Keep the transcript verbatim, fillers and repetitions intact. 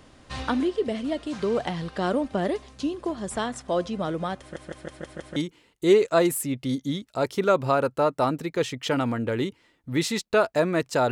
अमरीकी बहरिया के दो एहलकारों पर चीन को हसास फौजी मालूमात। ಎಐಸಿಟಿಇ ಅಖಿಲ ಭಾರತ ತಾಂತ್ರಿಕ ಶಿಕ್ಷಣ ಮಂಡಳಿ ವಿಶಿಷ್ಟ ಎಂಎಚ್ಆರ್